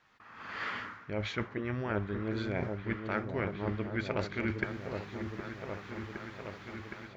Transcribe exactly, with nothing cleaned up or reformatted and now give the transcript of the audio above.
Я все понимаю, да нельзя быть такой, надо быть раскрытой.